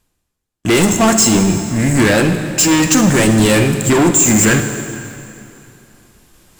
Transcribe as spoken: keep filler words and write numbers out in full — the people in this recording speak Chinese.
莲花井于元至正元年有举人